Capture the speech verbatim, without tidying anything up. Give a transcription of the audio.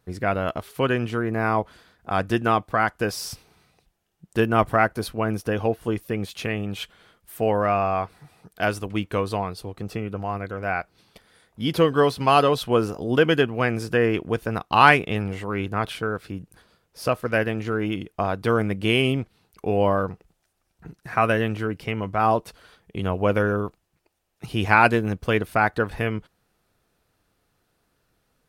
He's got a, a foot injury now. Uh, did not practice. Did not practice Wednesday. Hopefully things change for uh, as the week goes on. So we'll continue to monitor that. Yetur Gross-Matos was limited Wednesday with an eye injury. Not sure if he suffered that injury uh, during the game or how that injury came about. You know, whether he had it and it played a factor of him